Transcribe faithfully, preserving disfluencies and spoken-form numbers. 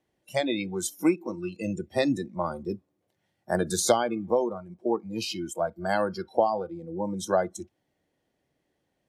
Kennedy was frequently independent-minded, and a deciding vote on important issues like marriage equality and a woman's right to